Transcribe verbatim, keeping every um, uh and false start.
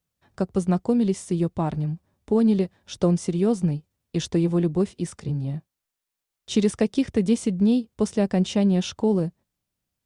Как познакомились с ее парнем, поняли, что он серьезный и что его любовь искренняя. Через каких-то десять дней после окончания школы